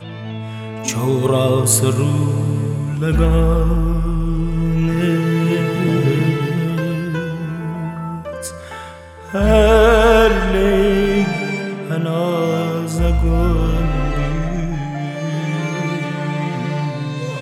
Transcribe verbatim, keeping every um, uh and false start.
چورا سرو لگانت هر لی هناز گندی